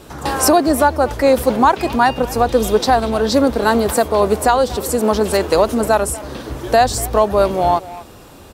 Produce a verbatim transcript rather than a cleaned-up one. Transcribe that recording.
Сьогодні заклад «Київфудмаркет» має працювати в звичайному режимі, принаймні це пообіцяли, що всі зможуть зайти. От ми зараз теж спробуємо